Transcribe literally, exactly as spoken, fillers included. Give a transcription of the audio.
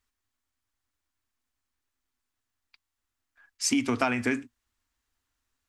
Sí, total. Entonces,